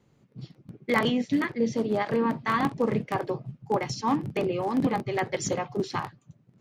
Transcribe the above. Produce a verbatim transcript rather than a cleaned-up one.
La isla le sería arrebatada por Ricardo Corazón de León durante la Tercera Cruzada.